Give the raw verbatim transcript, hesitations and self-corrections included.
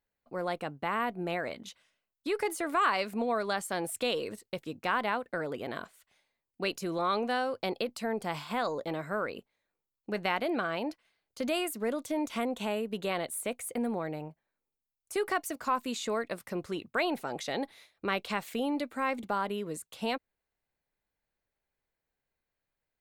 were like a bad marriage. You could survive more or less unscathed if you got out early enough. Wait too long, though, and it turned to hell in a hurry. With that in mind, today's Riddleton ten K began at six in the morning. Two cups of coffee short of complete brain function, my caffeine-deprived body was camp-